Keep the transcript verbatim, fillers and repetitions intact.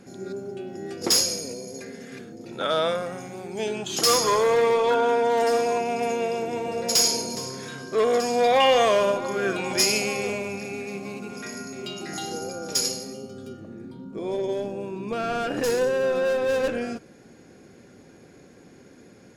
And I'm in trouble. Lord, walk with me. Oh, my head is